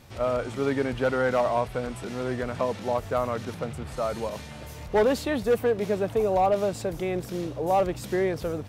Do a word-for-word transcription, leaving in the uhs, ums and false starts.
uh, is really going to generate our offense and really going to help lock down our defensive side well. Well, this year's different because I think a lot of us have gained some, a lot of experience over the